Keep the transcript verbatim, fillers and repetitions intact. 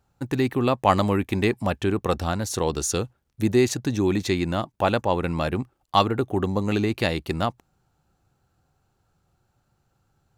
ത്തിലേക്കുള്ള പണമൊഴുക്കിന്റെ മറ്റൊരു പ്രധാന സ്രോതസ്സ് വിദേശത്ത് ജോലി ചെയ്യുന്ന പല പൗരന്മാരും അവരുടെ കുടുംബങ്ങളിലേക്ക് അയക്കുന്ന